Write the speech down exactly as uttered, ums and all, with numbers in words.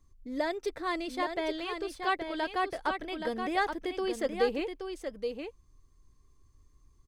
Lunch खाने शा पैह्लें तुस घट्ट कोला घट्ट अपने गंदे हत्थ ते धोई सकदे हे।